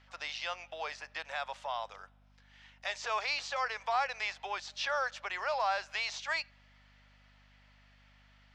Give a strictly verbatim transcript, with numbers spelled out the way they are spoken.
for these young boys that didn't have a father. And so he started inviting these boys to church, but he realized these street